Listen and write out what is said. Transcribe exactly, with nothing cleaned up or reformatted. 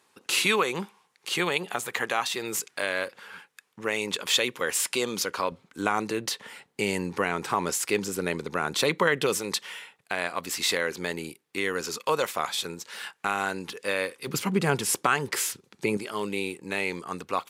Queuing, queuing, as the Kardashians' uh, range of shapewear, Skims are called, landed in Brown Thomas. Skims is the name of the brand. Shapewear doesn't uh, obviously share as many eras as other fashions, and uh, it was probably down to Spanx being the only name on the block